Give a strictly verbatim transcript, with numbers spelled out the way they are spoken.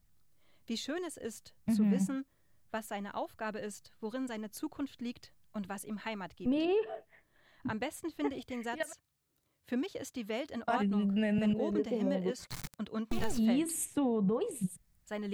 Wie schön es ist, mhm. zu wissen, was seine Aufgabe ist, worin seine Zukunft liegt und was ihm Heimat gibt. Nee. Am besten finde ich den Satz, ja. Für mich ist die Welt in Ordnung, wenn oben der Himmel ist und unten das Feld. Isso, dois. Seine